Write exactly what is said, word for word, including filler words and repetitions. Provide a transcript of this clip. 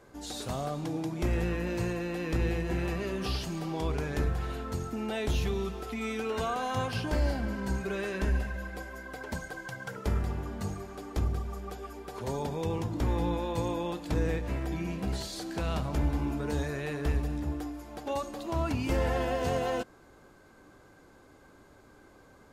Samuješ more, neću ti lažem bre, koliko te iskam bre, od tvoje